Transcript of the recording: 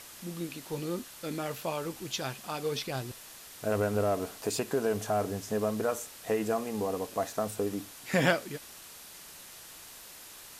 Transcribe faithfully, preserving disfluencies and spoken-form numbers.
Bugünkü konuğum Ömer Faruk Uçar. Abi hoş geldin. Merhaba Ender abi. Teşekkür ederim çağırdığın için. Ben biraz heyecanlıyım bu arada, bak baştan söyleyeyim.